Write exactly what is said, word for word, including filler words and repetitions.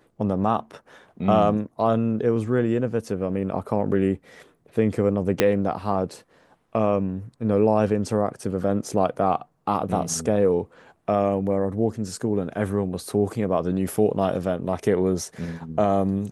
on the map. Mm. Um, and it was really innovative. I mean, I can't really think of another game that had um, you know, live interactive events like that at that Mm. scale. Um, where I'd walk into school and everyone was talking about the new Fortnite event, like it was Mm. um,